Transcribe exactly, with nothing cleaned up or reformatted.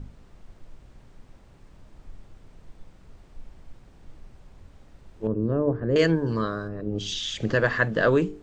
والله وحاليا ما يعني مش متابع حد قوي.